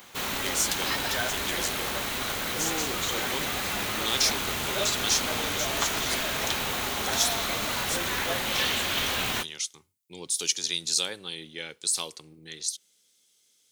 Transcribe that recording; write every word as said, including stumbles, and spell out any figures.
Начал, допустим, начал. Конечно. Ну вот с точки зрения дизайна я писал, там у меня есть